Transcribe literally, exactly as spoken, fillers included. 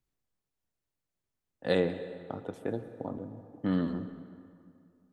É, quarta-feira é foda, né? Hum.